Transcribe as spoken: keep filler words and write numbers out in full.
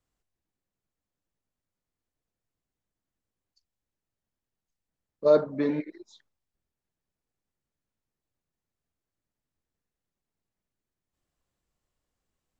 طيب بالنسبة